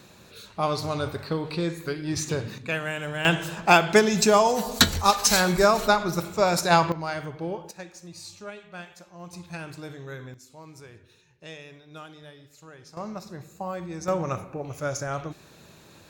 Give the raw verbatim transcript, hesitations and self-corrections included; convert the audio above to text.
I was one of the cool kids that used to go around and around. Uh, Billy Joel, Uptown Girl, that was the first album I ever bought. Takes me straight back to Auntie Pam's living room in Swansea in nineteen eighty-three. So I must have been five years old when I bought my first album.